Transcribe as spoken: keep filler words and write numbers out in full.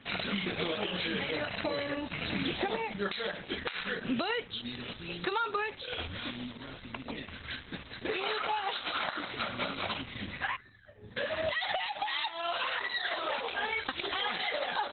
Come here. Butch. Come on, Butch.